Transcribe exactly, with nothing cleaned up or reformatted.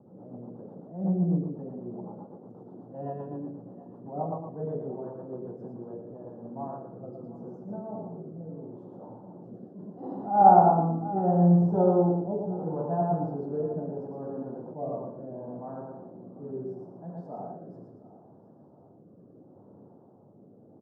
and anything you want. And, well, Ray, the wife, really gets into it, and Mark, the husband, says, you know, maybe we should go. Um, and so, ultimately, what happens is Ray kind of gets lured into the club, and Mark is excised.